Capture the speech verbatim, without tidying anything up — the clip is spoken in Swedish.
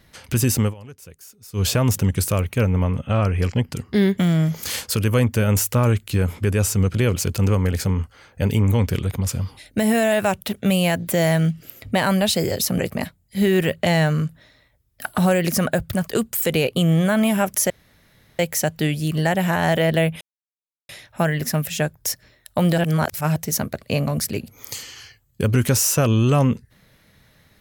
Precis som med vanligt sex så känns det mycket starkare när man är helt nykter. Mm. Mm. Så det var inte en stark B D S M-upplevelse utan det var mer liksom en ingång till det kan man säga. Men hur har det varit med, med andra tjejer som du varit med? Hur um, har du liksom öppnat upp för det innan ni har haft sex att du gillar det här eller har du liksom försökt om du har haft till exempel engångsligg? Jag brukar sällan